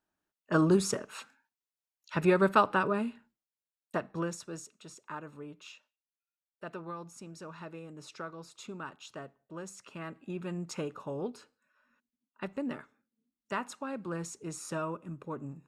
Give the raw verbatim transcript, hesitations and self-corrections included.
elusive. Have you ever felt that way? That bliss was just out of reach? That the world seems so heavy and the struggles too much that bliss can't even take hold? I've been there. That's why bliss is so important.